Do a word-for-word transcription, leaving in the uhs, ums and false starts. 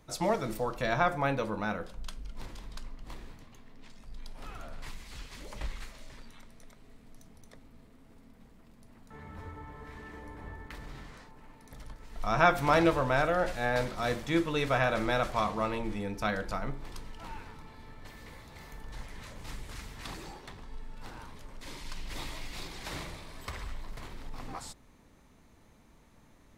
It's more than four K. I have Mind Over Matter. I have Mind Over Matter, and I do believe I had a mana pot running the entire time.